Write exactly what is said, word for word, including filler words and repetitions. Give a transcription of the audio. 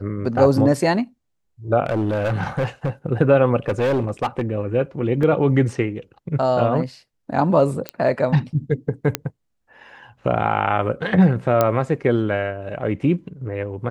م- بتاعت بتجوز م... الناس يعني؟ لا ال... الإدارة المركزية لمصلحة الجوازات والهجرة والجنسية. اه تمام. ماشي يا عم، بهزر حاجة كمان. ف... فماسك الاي تي،